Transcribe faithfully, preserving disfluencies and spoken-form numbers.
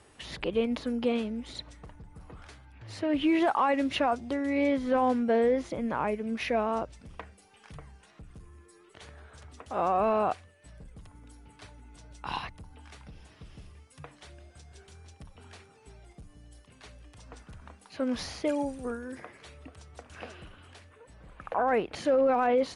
Just get in some games. So here's the item shop. There is zombies in the item shop. Uh, uh some silver. Alright, so guys,